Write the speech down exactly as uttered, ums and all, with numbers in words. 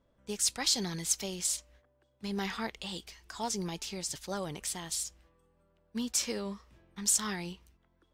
The expression on his face made my heart ache, causing my tears to flow in excess. Me too. I'm sorry.